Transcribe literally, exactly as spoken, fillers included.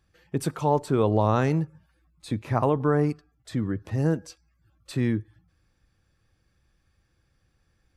It's a call to align, to calibrate, to repent, to